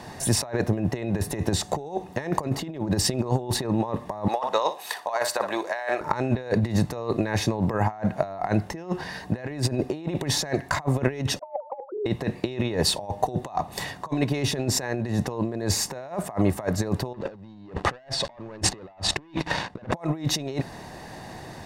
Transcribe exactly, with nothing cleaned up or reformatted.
decided to maintain the status quo and continue with the single wholesale mod uh, model, or S W N, under Digital Nasional Berhad uh, until there is an eighty percent coverage areas, or COPA. Communications and Digital Minister Fahmi Fadzil told the press on Wednesday last week that upon reaching it